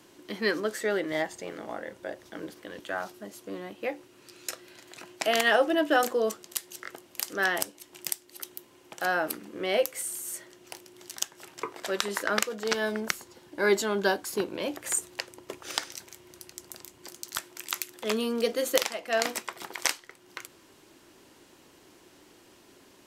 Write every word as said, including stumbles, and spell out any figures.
And it looks really nasty in the water, but I'm just going to drop my spoon right here. And I open up to Uncle my um, mix, which is Uncle Jim's original duck soup mix. And you can get this at Petco.